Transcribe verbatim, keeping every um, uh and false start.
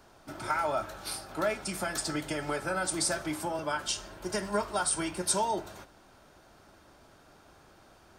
Power. Great defence to begin with, and as we said before the match, they didn't ruck last week at all.